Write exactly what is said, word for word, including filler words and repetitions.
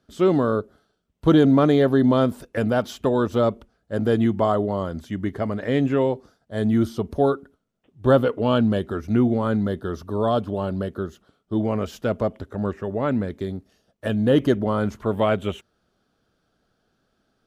consumer put in money every month, and that stores up, and then you buy wines. You become an angel, and you support brevet winemakers, new winemakers, garage winemakers who want to step up to commercial winemaking, and Naked Wines provides us